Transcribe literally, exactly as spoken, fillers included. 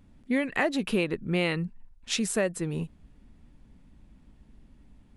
"You're an educated man," she said to me.